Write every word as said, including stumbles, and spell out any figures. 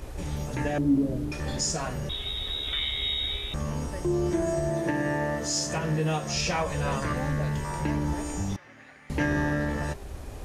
And then the sun. Standing up, shouting out.